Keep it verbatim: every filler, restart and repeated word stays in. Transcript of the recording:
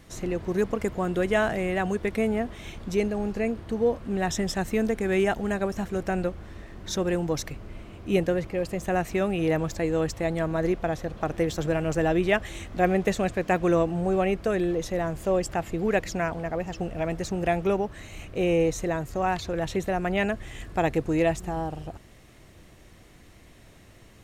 Se le ocurrió porque cuando ella era muy pequeña, yendo en un tren, tuvo la sensación de que veía una cabeza flotando sobre un bosque. Y entonces creó esta instalación y la hemos traído este año a Madrid para ser parte de estos veranos de la villa. Realmente es un espectáculo muy bonito. Él, se lanzó esta figura, que es una, una cabeza, es un, realmente es un gran globo, eh, se lanzó a sobre las seis de la mañana para que pudiera estar